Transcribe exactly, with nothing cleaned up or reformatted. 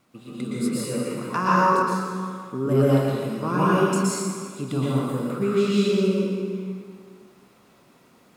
do so out, left and right. You don't appreciate